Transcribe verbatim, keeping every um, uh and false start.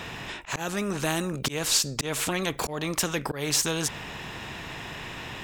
Having then gifts differing according to the grace that is